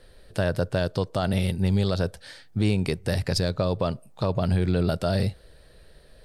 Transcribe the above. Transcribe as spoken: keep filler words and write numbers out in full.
tätä ja tätä ja tota, niin, niin millaiset vinkit ehkä siellä kaupan, kaupan hyllyllä tai